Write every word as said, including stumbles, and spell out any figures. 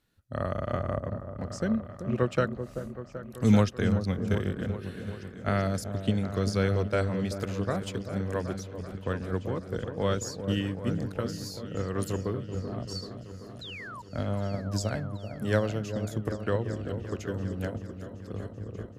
Максим Журавчак. Ви можете його знайти спокійненько за його тегом містер Журавчик. Він робить прикольні роботи. Ось, і він якраз розробив для нас дизайн. Я вважаю, що він супер кльовий, я хочу його міняти.